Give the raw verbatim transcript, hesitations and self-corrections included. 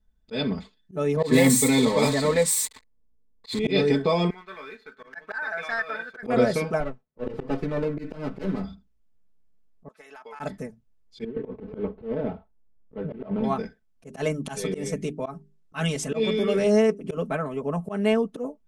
tema. Lo dijo Bless, siempre lo hace. Bless. Sí, es que todo el mundo lo dice. Todo el mundo claro, está claro, o sea, por, eso, claro. por eso casi no lo invitan a temas. Ok, la porque, parte. Sí, porque se los crea. Prácticamente. Qué talentazo sí. tiene ese tipo, ¿ah? ¿eh? Mano, y ese loco sí. tú lo ves, yo lo, bueno, no, yo conozco a Neutro